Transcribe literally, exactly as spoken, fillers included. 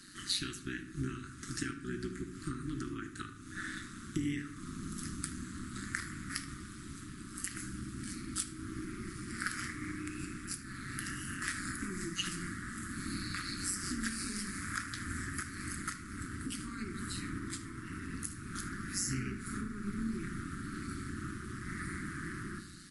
Зараз би, да, тут я прийду, а, ну давай так. І всі